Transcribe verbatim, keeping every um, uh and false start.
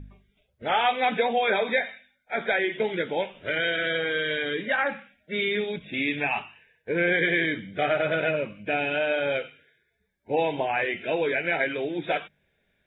啱啱想開口啫，阿濟公就講：誒，一兆錢啊，誒，唔得唔得，嗰個賣狗嘅人咧係老實。